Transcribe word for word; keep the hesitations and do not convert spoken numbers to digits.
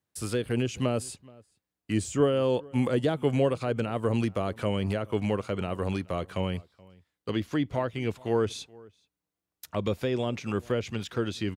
Zecher Nishmas Yisrael uh, Yaakov Mordechai ben Avraham Lipa Cohen. Yaakov Mordechai ben Avraham Lipa Cohen. There'll be free parking, of course. A buffet lunch and refreshments courtesy of